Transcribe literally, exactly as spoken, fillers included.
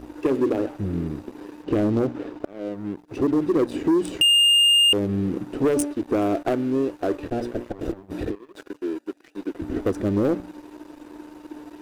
Tiens, ce débat-là. Mmh. Carrément. Euh, je rebondis là-dessus. Sur, euh, toi, ce qui t'a amené à créer ce qu'on peut faire créer, ce que j'ai depuis, depuis presque un an.